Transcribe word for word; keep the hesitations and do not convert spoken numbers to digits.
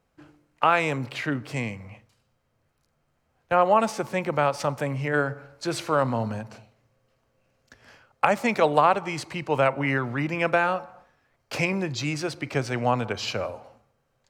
I am true king. Now, I want us to think about something here just for a moment. I think a lot of these people that we are reading about came to Jesus because they wanted a show.